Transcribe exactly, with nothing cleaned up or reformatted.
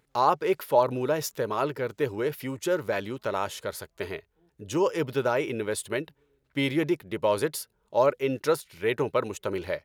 آپ ایک فارمولہ استعمال کرتے ہوئے فیوچر ویلیو تلاش کر سکتے ہیں جو ابتدائی انویسمنٹ، پیریوڈک ڈپازٹس اور انٹرسٹ ریٹوں پر مشتمل ہے۔